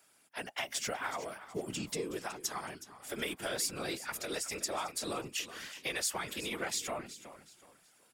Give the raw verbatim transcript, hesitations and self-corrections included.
An extra hour, what would you do with that time? For me personally, after listening to Out to Lunch in a swanky new restaurant,